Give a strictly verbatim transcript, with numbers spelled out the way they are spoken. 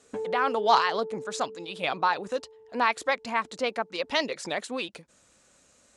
Down to Y looking for something you can't buy with it, and I expect to have to take up the appendix next week.